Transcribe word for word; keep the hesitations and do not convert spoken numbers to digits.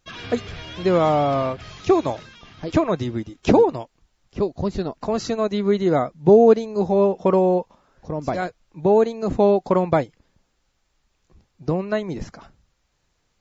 はい。では、今日の、はい、今日の ディーブイディー。今日の、今日、今週の。今週の ディーブイディー は、ボーリング・フォー・コロー、コロンバイン。ボーリング・フォー・コロンバイン。どんな意味ですか？